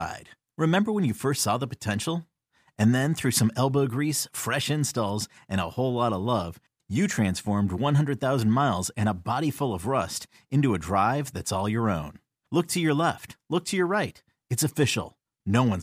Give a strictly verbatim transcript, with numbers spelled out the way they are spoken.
Remember when you first saw the potential? And then through some elbow grease, fresh installs, and a whole lot of love, you transformed one hundred thousand miles and a body full of rust into a drive that's all your own. Look to your left. Look to your right. It's official. No one's